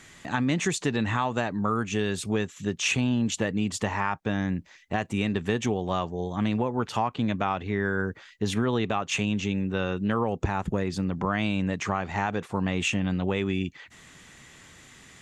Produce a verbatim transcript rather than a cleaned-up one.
I'm interested in how that merges with the change that needs to happen at the individual level. I mean, what we're talking about here is really about changing the neural pathways in the brain that drive habit formation and the way we